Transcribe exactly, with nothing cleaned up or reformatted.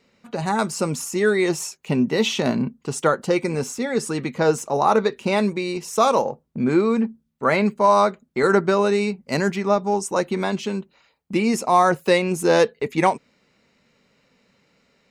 To have some serious condition to start taking this seriously, because a lot of it can be subtle. Mood, brain fog, irritability, energy levels, like you mentioned. These are things that if you don't